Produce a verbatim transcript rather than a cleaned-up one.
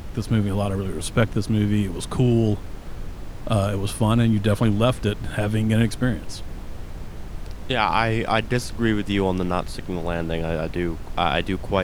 this movie a lot. I really respect this movie. It was cool. Uh, it was fun, and you definitely left it having an experience. Yeah, I, I disagree with you on the not sticking the landing. I, I do I do quite